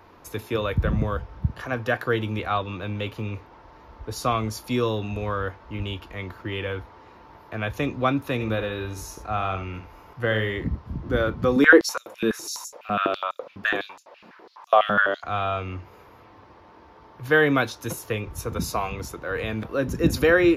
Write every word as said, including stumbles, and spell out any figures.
They feel like they're more kind of decorating the album and making the songs feel more unique and creative. And I think one thing that is um, very, the, the lyrics of this uh, band are um, very much distinct to the songs that they're in. It's, it's very